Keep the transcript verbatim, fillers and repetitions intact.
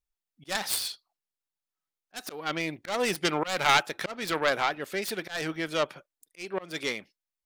Yes. That's a I mean, Gurley's been red hot, the Cubbies are red hot, you're facing a guy who gives up eight runs a game.